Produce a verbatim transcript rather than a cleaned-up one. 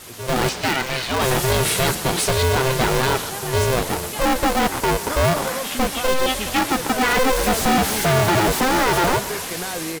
que nadie